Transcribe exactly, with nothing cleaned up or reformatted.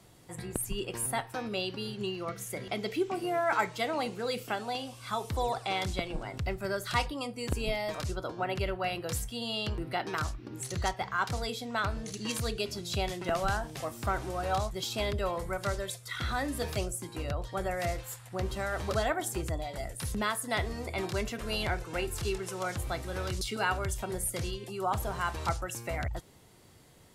D C except for maybe New York City. And the people here are generally really friendly, helpful, and genuine. And for those hiking enthusiasts or people that want to get away and go skiing, we've got mountains. We've got the Appalachian Mountains. You easily get to Shenandoah or Front Royal, the Shenandoah River. There's tons of things to do, whether it's winter, whatever season it is. Massanutten and Wintergreen are great ski resorts, like literally two hours from the city. You also have Harper's Ferry.